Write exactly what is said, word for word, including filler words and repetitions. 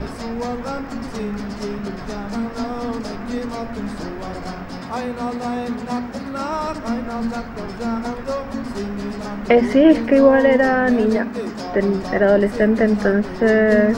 Suvardan zin zin cananına gimatın suvardan aynalayın naklar aynalar cananı zin. Eh sí, es que igual era niña, era adolescente, entonces